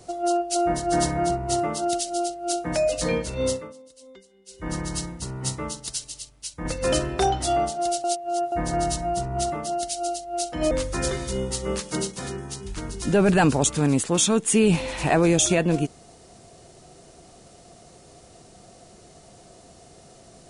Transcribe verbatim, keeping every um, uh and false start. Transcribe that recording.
Dobar dan, poštovani slušalci. Evo još jednog